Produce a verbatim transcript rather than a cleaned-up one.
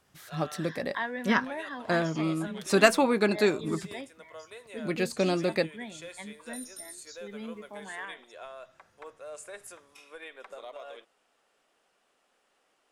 how to look at it. Yeah. Um, so that's what we're gonna do. We're, we're just gonna look at.